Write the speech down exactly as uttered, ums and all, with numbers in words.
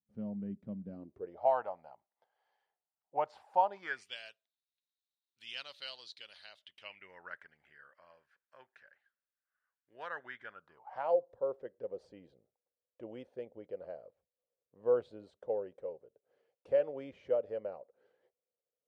film may come down pretty hard on them. What's funny is that the N F L is going to have to come to a reckoning here of, okay, what are we going to do? How perfect of a season do we think we can have versus Corey COVID? Can we shut him out?